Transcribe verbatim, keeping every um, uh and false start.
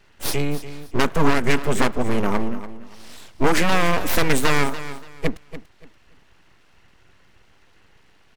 si na tuhle větu zapomínám. Možná se mi zdá